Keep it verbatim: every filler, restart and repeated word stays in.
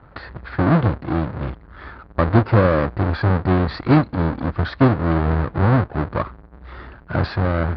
føleligt egentlig. Og det kan, det kan sådan deles ind i, i forskellige undergrupper. Altså